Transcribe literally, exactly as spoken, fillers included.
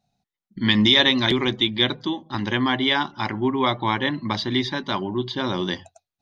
Mendiaren gailurretik gertu Andre Maria Arburuakoaren baseliza eta gurutzea daude.